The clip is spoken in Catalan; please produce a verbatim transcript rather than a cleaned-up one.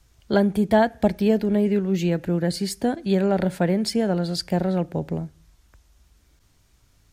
L'entitat partia d'una ideologia progressista i era la referència de les esquerres al poble.